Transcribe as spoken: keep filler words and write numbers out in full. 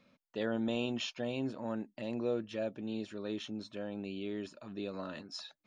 There remained strains on Anglo-Japanese relations during the years of the alliance.